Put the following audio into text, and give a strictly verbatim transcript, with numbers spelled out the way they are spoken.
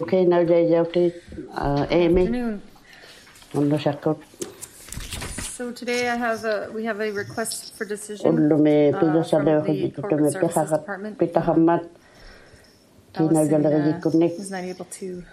Okay, now they have to uh, Amy. Good afternoon. On the second. So today I have a we have a request for decision uh, from the Corporate Services Department. Um, Alice uh, was not able to